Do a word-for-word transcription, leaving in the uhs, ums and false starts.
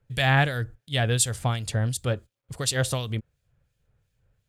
bad or, yeah, those are fine terms. But, of course, Aristotle would be